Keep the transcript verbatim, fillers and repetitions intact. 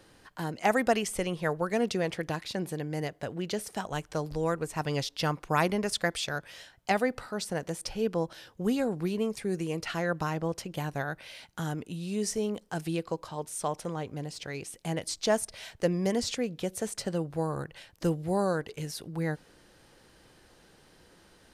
Um, everybody's sitting here. We're going to do introductions in a minute, but we just felt like the Lord was having us jump right into Scripture. Every person at this table, we are reading through the entire Bible together um, using a vehicle called Salt and Light Ministries. And it's just the ministry gets us to the Word. The Word is where